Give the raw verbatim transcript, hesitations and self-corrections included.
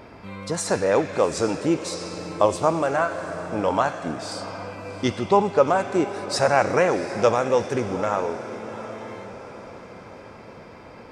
Ja sabeu que els antics els van manar no matis, i tothom que mati serà reu davant del tribunal.